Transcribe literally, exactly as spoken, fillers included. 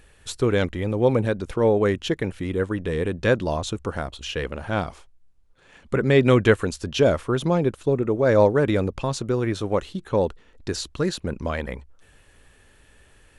stood empty, and the woman had to throw away chicken feed every day at a dead loss of perhaps a shave and a half. But it made no difference to Jeff, for his mind had floated away already on the possibilities of what he called displacement mining.